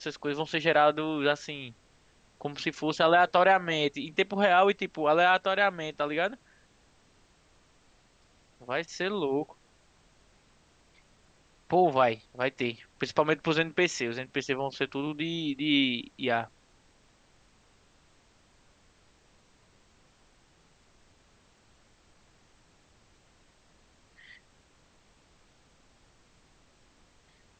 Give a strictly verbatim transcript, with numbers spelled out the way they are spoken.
essas coisas vão ser gerados assim, como se fosse aleatoriamente, em tempo real e tipo, aleatoriamente, tá ligado? Vai ser louco. Pô, vai, vai ter. Principalmente pros N P C. Os N P C vão ser tudo de, de I A.